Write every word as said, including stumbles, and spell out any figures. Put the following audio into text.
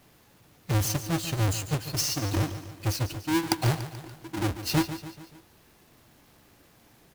Elle s'étend sur une superficie de et se trouve à de pieds.